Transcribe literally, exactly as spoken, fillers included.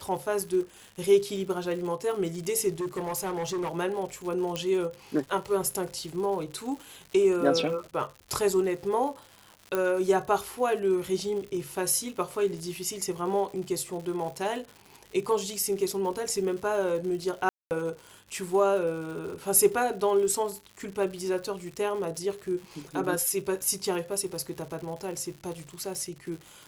en phase de rééquilibrage alimentaire, mais l'idée c'est de commencer à manger normalement, tu vois, de manger euh, oui. un peu instinctivement et tout. Et euh, ben, très honnêtement, il euh, y a parfois le régime est facile, parfois il est difficile, c'est vraiment une question de mental. Et quand je dis que c'est une question de mental, c'est même pas euh, de me dire ah euh, tu vois, enfin euh, c'est pas dans le sens culpabilisateur du terme à dire que mm-hmm. ah bah c'est pas si tu n'y arrives pas c'est parce que t'as pas de mental, c'est pas du tout ça, c'est que